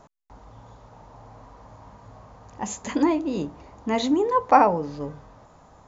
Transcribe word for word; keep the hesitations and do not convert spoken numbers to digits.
останови нажми на паузу